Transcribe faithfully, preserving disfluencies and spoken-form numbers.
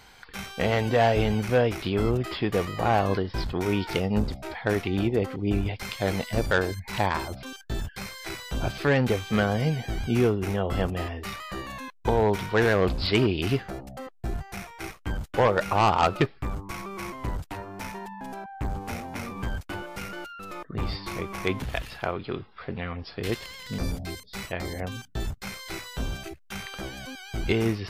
and I invite you to the wildest weekend party that we can ever have. A friend of mine, you know him as Old World G, or Og. At least I think that's how you pronounce it in Skyrim. Is